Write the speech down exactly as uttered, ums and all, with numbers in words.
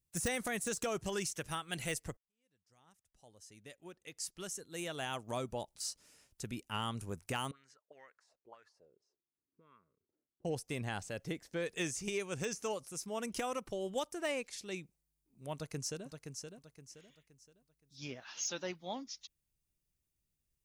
The San Francisco Police Department has prepared a draft policy that would explicitly allow robots to be armed with guns or explosives. Hmm. Paul Stenhouse, our tech expert, is here with his thoughts this morning. Kia ora, Paul. What do they actually want to consider? To consider? To consider? To consider? To consider? Yeah, so they want